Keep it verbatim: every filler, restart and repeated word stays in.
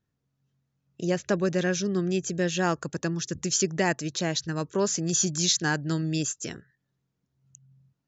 Я с тобой дорожу, но мне тебя жалко, потому что ты всегда отвечаешь на вопросы, не сидишь на одном месте.